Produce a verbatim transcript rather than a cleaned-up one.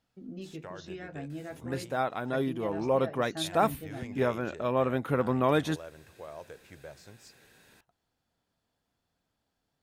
Missed out. I know you do a lot of great stuff. You have a, a lot of incredible knowledge. eleven, twelve at pubescence.